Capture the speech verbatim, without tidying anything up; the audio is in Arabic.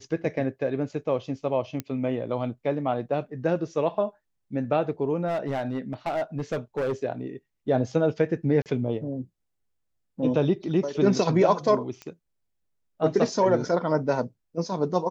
نسبتها كانت تقريبا ستة وعشرين سبعة وعشرين بالمية. لو هنتكلم عن الذهب الذهب الصراحه من بعد كورونا يعني محقق نسب كويس، يعني يعني السنه اللي فاتت مية بالمية. مم. انت مم. ليك ليك طيب في ال- تنصح في بيه الذهب اكتر؟ والس... كنت انصح لسه اقول لك ال... اسالك عن الذهب، تنصح بالذهب